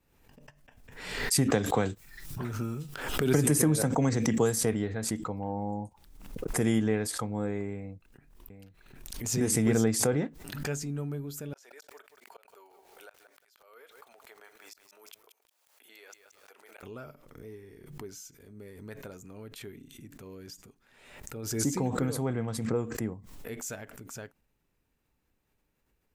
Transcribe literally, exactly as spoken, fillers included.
Sí, tal cual. Uh-huh. Pero, Pero sí, entonces te gustan como ese tipo de series, así como thrillers, como de, de, sí, de seguir pues, la historia. Casi no me gustan las series porque cuando las empiezo a ver, como que me envicio mucho y hasta terminarla, eh, pues me, me trasnocho y, y todo esto. Entonces, sí, sí, como que pero... uno se vuelve más improductivo. Exacto, exacto.